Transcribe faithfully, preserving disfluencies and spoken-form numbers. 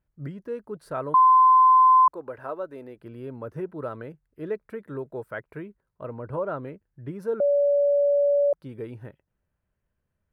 बीते कुछ सालों को बढ़ावा देने के लिए मधेपुरा में इलेक्ट्रिक लोको फैक्ट्री और मढ़ौरा में डीजल की गई हैं।